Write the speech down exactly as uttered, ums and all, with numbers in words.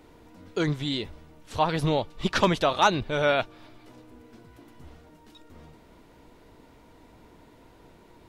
Irgendwie. Frage ist nur, wie komme ich da ran?